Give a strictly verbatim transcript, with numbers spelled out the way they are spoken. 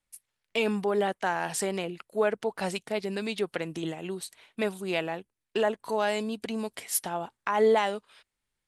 embolatadas en el cuerpo, casi cayéndome, y yo prendí la luz. Me fui a la, la alcoba de mi primo que estaba al lado